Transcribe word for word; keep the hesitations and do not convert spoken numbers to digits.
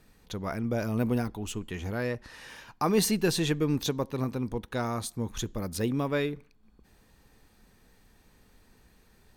třeba N B L nebo nějakou soutěž hraje a myslíte si, že by mu třeba tenhle ten podcast mohl připadat zajímavý,